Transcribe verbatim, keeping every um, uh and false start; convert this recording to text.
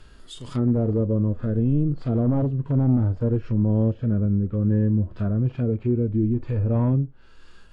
سخن در زبان آفرین. سلام عرض میکنم محضر شما شنوندگان محترم شبکه رادیویی تهران.